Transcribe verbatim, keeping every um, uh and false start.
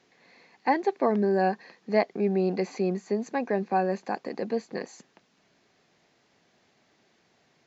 and A formula that remained the same since my grandfather started the business